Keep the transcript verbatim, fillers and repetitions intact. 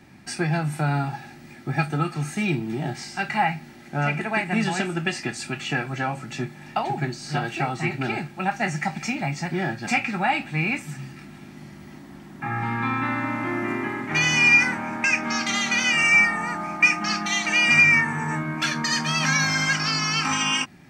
So we have uh, we have the local theme, yes. Okay, uh, take it away then, These boys. are some of the biscuits which uh, which I offered to, oh, to Prince uh, Charles Thank and Camilla. Thank you. We'll have those a cup of tea later. Yeah, exactly. Take it away, please.